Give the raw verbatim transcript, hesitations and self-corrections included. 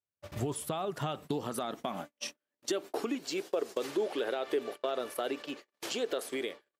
वो साल था दो हज़ार पाँच, जब खुली जीप पर बंदूक लहराते मुख्तार अंसारी की ये तस्वीरें